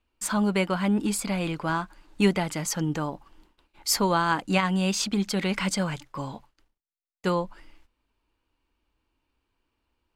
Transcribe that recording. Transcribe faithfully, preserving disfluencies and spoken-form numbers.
성읍에 거한 이스라엘과 유다 자손도 소와 양의 십일조를 가져왔고 또